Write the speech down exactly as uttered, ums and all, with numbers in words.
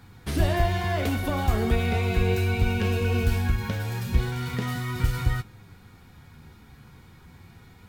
Playing for me.